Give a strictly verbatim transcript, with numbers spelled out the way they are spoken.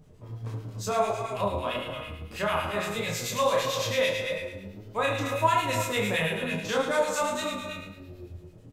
So, oh my god, everything is slow as shit. Where did you find this thing, man? Did it jerk out something?